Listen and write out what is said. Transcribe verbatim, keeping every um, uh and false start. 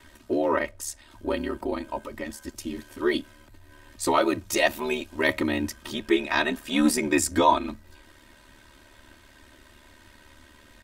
or X when you're going up against a tier three. So I would definitely recommend keeping and infusing this gun